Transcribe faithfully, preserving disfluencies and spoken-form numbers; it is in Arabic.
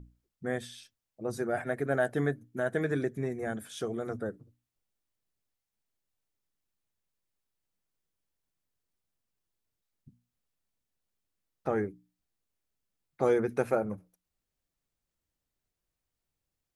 ماشي خلاص، يبقى احنا كده نعتمد نعتمد الاتنين يعني في الشغلانة بتاعتنا. طيب. طيب اتفقنا.